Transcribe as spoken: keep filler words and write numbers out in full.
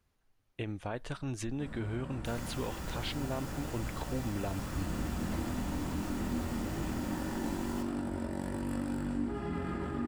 Im weiteren Sinne gehören dazu auch Taschenlampen und Grubenlampen.